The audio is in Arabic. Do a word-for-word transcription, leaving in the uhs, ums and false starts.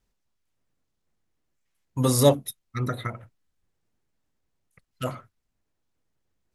بالظبط، عندك حق. صح.